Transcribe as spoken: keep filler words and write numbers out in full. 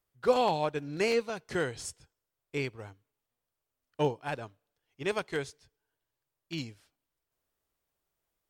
God never cursed Abraham. Oh, Adam. He never cursed Eve.